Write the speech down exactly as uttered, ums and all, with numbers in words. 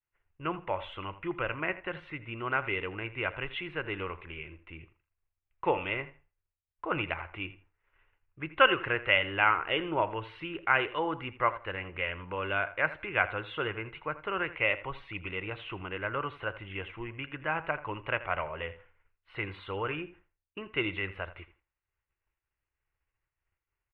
Non possono più permettersi di non avere un'idea precisa dei loro clienti. Come? Con i dati. Vittorio Cretella è il nuovo C I O di Procter and Gamble e ha spiegato al Sole ventiquattro Ore che è possibile riassumere la loro strategia sui big data con tre parole: sensori, intelligenza artificiale.